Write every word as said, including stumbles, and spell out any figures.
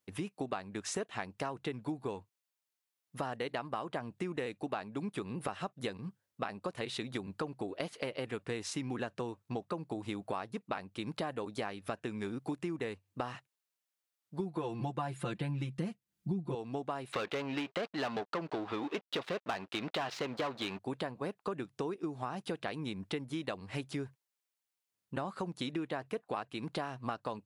viết của bạn được xếp hạng cao trên Google. Và để đảm bảo rằng tiêu đề của bạn đúng chuẩn và hấp dẫn, bạn có thể sử dụng công cụ SERP Simulator, một công cụ hiệu quả giúp bạn kiểm tra độ dài và từ ngữ của tiêu đề. ba. Google Mobile Friendly Test. Google Mobile Friendly Test là một công cụ hữu ích cho phép bạn kiểm tra xem giao diện của trang web có được tối ưu hóa cho trải nghiệm trên di động hay chưa. Nó không chỉ đưa ra kết quả kiểm tra mà còn